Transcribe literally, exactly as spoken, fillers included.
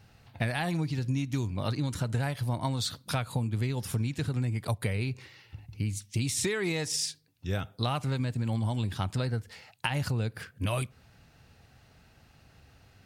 En eigenlijk moet je dat niet doen. Maar als iemand gaat dreigen van anders ga ik gewoon de wereld vernietigen, dan denk ik, oké, okay, he's, he's serious. Ja. Laten we met hem in onderhandeling gaan. Terwijl dat eigenlijk nooit